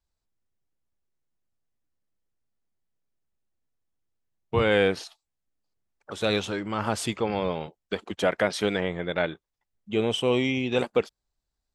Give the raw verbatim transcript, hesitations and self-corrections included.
Pues, o sea, yo soy más así como de escuchar canciones en general. Yo no soy de las personas